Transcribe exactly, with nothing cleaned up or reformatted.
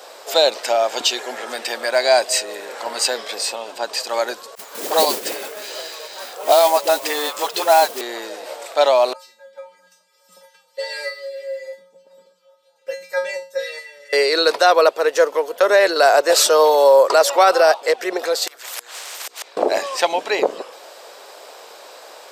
Offerta, faccio i complimenti ai miei ragazzi, come sempre si sono fatti trovare pronti. Avevamo tanti fortunati, però alla fine abbiamo vinto. E praticamente il Davole ha pareggiato con Cotorella, adesso la squadra è prima in classifica. Eh, siamo primi.